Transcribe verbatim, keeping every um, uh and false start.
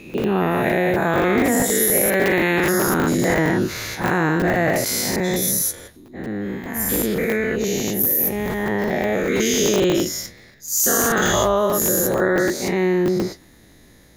solve the word and